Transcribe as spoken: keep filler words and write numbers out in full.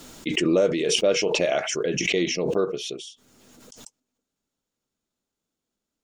to levy a special tax for educational purposes.